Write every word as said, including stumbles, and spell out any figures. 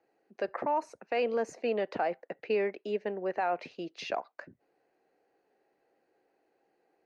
The cross-veinless phenotype appeared even without heat shock.